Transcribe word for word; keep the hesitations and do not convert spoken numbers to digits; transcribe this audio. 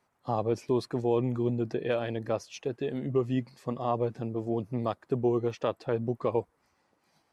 Arbeitslos geworden gründete er eine Gaststätte im überwiegend von Arbeitern bewohnten Magdeburger Stadtteil Buckau.